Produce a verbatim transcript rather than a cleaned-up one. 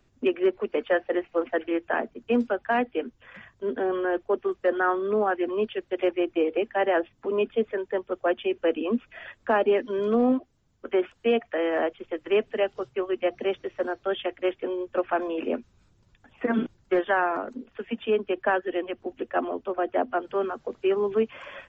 execute această responsabilitate. Din păcate, în, în codul penal nu avem nicio prevedere care ar spune ce se întâmplă cu acei părinți care nu respectă aceste drepturi a copilului de a crește sănătos și a crește într-o familie. Sunt deja suficiente cazuri în Republica Moldova de abandon a copilului